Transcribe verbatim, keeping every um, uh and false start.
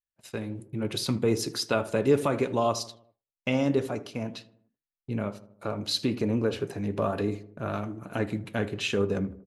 thing, you know, just some basic stuff that if I get lost and if I can't, you know, um, speak in English with anybody, um, I could I could show them